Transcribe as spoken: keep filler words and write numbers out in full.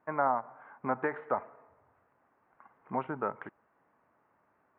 на, на текста. Може ли да кликнем?